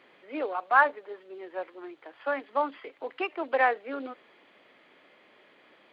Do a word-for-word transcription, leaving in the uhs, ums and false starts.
Viu? A base das minhas argumentações vão ser: o que, que o Brasil não